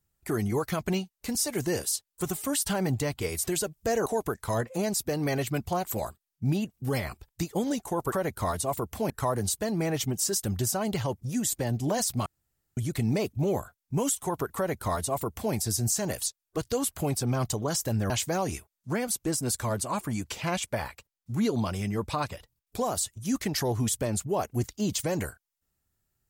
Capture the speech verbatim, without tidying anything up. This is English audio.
In your company, consider this. For the first time in decades, there's a better corporate card and spend management platform. Meet Ramp, the only corporate credit cards offer point card and spend management system designed to help you spend less money so you can make more. Most corporate credit cards offer points as incentives, but those points amount to less than their cash value. Ramp's business cards offer you cash back, real money in your pocket. Plus, you control who spends what with each vendor.